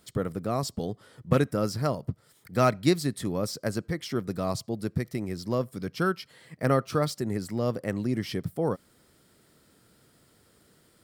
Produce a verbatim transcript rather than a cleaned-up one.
spread of the gospel, but it does help. God gives it to us as a picture of the gospel, depicting his love for the church and our trust in his love and leadership for us.